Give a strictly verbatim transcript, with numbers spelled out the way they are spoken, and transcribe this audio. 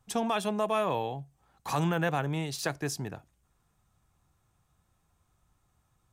엄청 마셨나 봐요. 광란의 발음이 시작됐습니다.